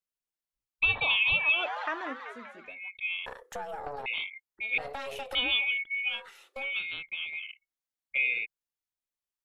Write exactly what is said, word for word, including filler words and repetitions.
他们自己的专有的，但是